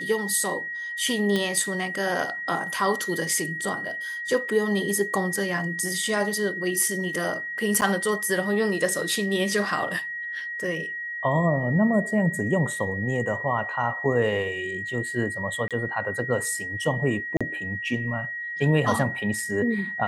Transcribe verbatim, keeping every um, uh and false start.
用手去捏出那个呃陶土的形状的，就不用你一直弓这样，你只需要就是维持你的平常的坐姿，然后用你的手去捏就好了。对。哦，那么这样子用手捏的话，它会就是怎么说，就是它的这个形状会不平均吗？因为好像哦，平时嗯。呃